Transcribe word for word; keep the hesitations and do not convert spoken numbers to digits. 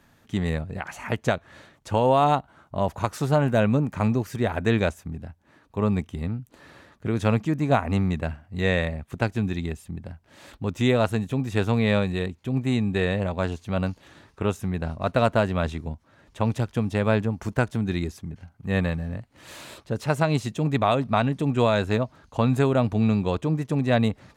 느낌이에요. 야, 살짝 저와 어, 곽수산을 닮은 강독수리 아들 같습니다. 그런 느낌. 그리고 저는 큐디가 아닙니다. 예, 부탁 좀 드리겠습니다. 뭐 뒤에 가서 이제 쫑디 죄송해요. 이제 쫑디인데 라고 하셨지만은 그렇습니다. 왔다 갔다 하지 마시고 정착 좀 제발 좀 부탁 좀 드리겠습니다. 네네네네. 자, 차상희 씨, 쫑디 마을, 마늘쫑 좋아하세요? 건새우랑 볶는 거. 쫑디 쫑디 하니